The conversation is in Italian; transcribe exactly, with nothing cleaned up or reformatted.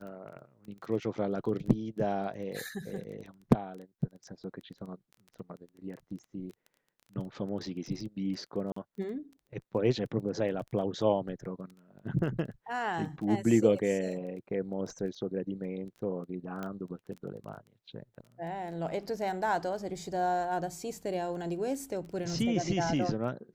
uh, un incrocio fra la corrida e, e un talent, nel senso che ci sono insomma degli artisti non famosi che si esibiscono mm? e poi c'è proprio, sai, l'applausometro con ah, il pubblico eh, sì, che, sì. che mostra il suo gradimento gridando, battendo le mani, eccetera. Bello. E tu sei andato? Sei riuscito ad assistere a una di queste oppure non sei Sì, sì, sì, capitato? sono,